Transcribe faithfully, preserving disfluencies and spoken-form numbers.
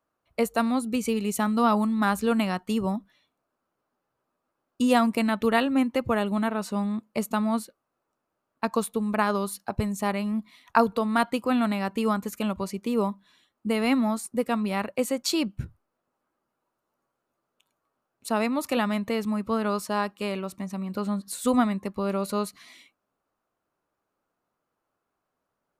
estamos visibilizando aún más lo negativo y aunque naturalmente por alguna razón estamos acostumbrados a pensar en automático en lo negativo antes que en lo positivo, debemos de cambiar ese chip. Sabemos que la mente es muy poderosa, que los pensamientos son sumamente poderosos,